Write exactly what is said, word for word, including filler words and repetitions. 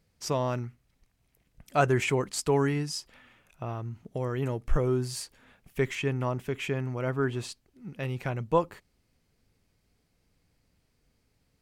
on other short stories, um, or, you know, prose, fiction, nonfiction, whatever, just any kind of book.